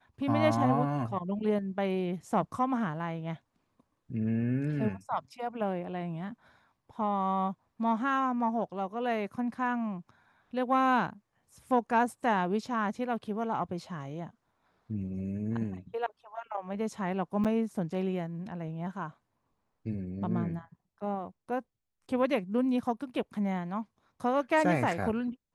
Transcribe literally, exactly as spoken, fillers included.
พี่อ๋อไม่ได้ใช้วุฒิของโรงเรียนไปสอบเข้ามหาลัยไงอืใช้วุฒิสอมบเทียบเลยอะไรอย่างเงี้ยพอมห้ามหกเราก็เลยค่อนข้างเรียกว่าโฟกัสแต่วิชาที่เราคิดว่าเราเอาไปใช้อ่ะอือันไหนที่มเราคิดว่าเราไม่ได้ใช้เราก็ไม่สนใจเรียนอะไรอย่างเงี้ยค่ะอืประมาณนั้นมก็ก็คิดว่าเด็กรุ่นนี้เขาก็เก็บคะแนนเนาะเขาก็แก้ใช่นิสัยครับ คนรุ่นพี่